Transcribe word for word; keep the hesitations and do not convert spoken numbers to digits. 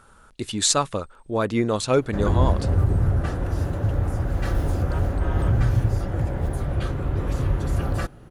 If you suffer, why do you not open your heart?